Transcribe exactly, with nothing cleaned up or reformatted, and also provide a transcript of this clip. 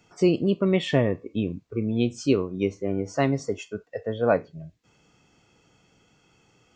Акции не помешают им применить силу, если они сами сочтут это желательным.